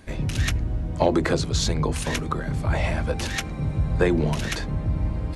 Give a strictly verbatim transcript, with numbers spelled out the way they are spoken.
All because of a single photograph. I have it. They want it.